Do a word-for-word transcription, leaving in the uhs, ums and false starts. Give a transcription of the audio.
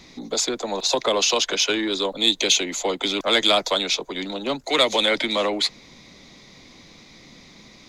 Beszéltem, a szakállas saskeselyű, ez a négy keselyű faj közül a leglátványosabb, hogy úgy mondjam. Korábban eltűnt már a húsz